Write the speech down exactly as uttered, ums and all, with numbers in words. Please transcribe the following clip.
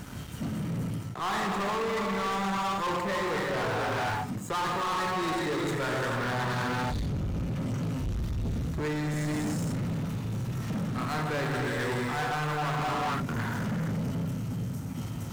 I am totally not okay with that. Cyclonic, please give us better, man. Please. I'm begging you. I, I don't want